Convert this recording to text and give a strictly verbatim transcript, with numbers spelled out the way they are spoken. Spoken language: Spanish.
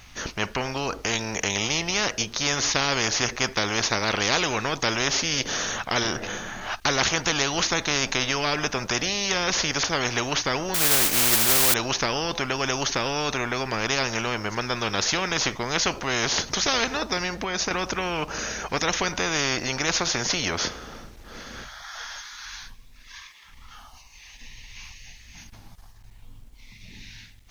me pongo en, en línea y quién sabe si es que tal vez agarre algo, ¿no? Tal vez si al, a la gente le gusta que, que yo hable tonterías y tú sabes, le gusta uno y, y luego le gusta otro, y luego le gusta otro, y luego me agregan y luego me mandan donaciones y con eso pues, tú sabes, ¿no? También puede ser otro otra fuente de ingresos sencillos.